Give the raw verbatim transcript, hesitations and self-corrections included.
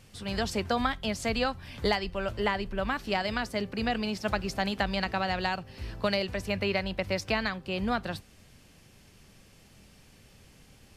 Estados Unidos se toma en serio la, diplo la diplomacia. Además, el primer ministro pakistaní también acaba de hablar con el presidente iraní Pezeshkian, aunque no ha trascendido